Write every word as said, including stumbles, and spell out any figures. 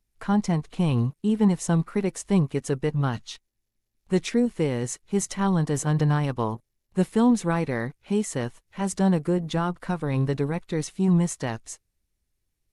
Content king, even if some critics think it's a bit much. The truth is, his talent is undeniable. The film's writer, Hayseth, has done a good job covering the director's few missteps.